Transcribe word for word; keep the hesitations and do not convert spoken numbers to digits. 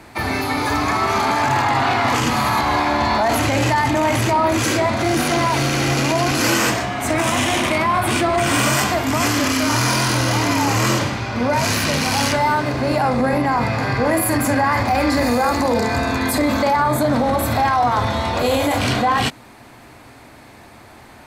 Let's get that noise going. Check this out. two hundred thousand dollars racing around the arena. Listen to that engine rumble. two thousand horsepower in that